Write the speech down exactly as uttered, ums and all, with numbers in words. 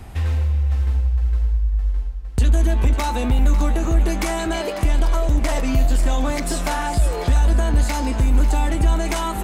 ਜਦੋਂ ਜੱਫੀ ਪਾਵੇ ਮੈਨੂੰ ਗੁੱਟ ਗੁੱਟ ਗਿਆ ਮੈਂ ਵੀ ਕਹਿੰਦਾ oh baby you just going too fast ਪਿਆਰ ਦਾ ਨਸ਼ਾ ਨੀ ਤੈਨੂੰ ਚੜ ਜਾਵੇਗਾ